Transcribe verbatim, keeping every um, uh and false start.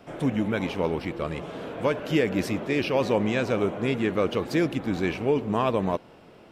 tudjuk meg is valósítani. Vagy kiegészítés az, ami ezelőtt négy évvel csak célkitűzés volt, mára már